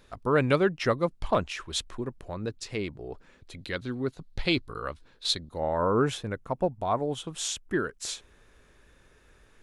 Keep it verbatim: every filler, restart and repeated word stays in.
Another jug of punch was put upon the table, together with a paper of cigars and a couple bottles of spirits.